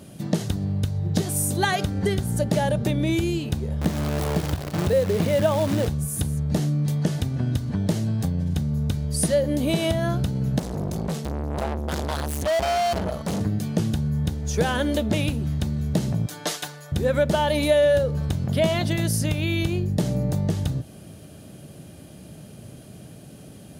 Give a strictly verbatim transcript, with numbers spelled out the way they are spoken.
Just like this, I gotta be me. Baby, hit on this. Sitting here, trying to be everybody else. Can't you see?